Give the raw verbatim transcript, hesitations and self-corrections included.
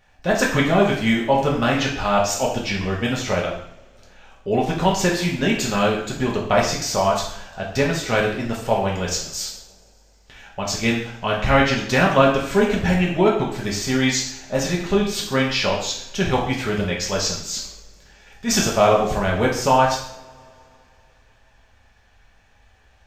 That's a quick overview of the major parts of the Joomla Administrator. All of the concepts you need to know to build a basic site are demonstrated in the following lessons. Once again, I encourage you to download the free companion workbook for this series, as it includes screenshots to help you through the next lessons. This is available from our website